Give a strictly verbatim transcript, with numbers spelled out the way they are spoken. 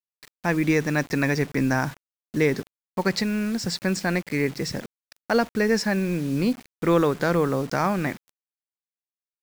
ఆ వీడియో ఏదైనా తిన్నగా చెప్పిందా? లేదు. ఒక చిన్న సస్పెన్స్ లానే క్రియేట్ చేశారు. అలా ప్లేసెస్ అన్నీ రోల్ అవుతా రోల్ అవుతా ఉన్నాయి.